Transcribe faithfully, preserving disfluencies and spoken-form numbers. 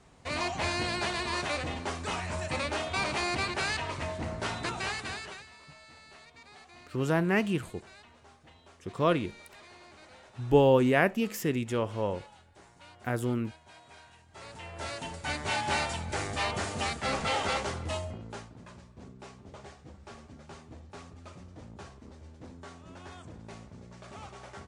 روزن نگیر. خب چه کاریه؟ باید یک سری جاها از اون